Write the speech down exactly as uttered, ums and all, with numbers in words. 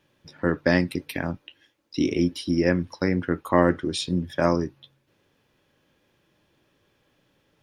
Her bank account, the A T M claimed her card was invalid.